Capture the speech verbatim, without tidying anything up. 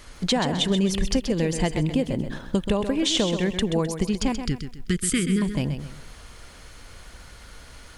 The judge, when these particulars had been given, looked over his shoulder towards the detective, but said nothing.